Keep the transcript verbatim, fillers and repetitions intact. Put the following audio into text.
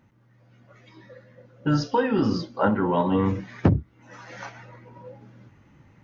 The display was underwhelming.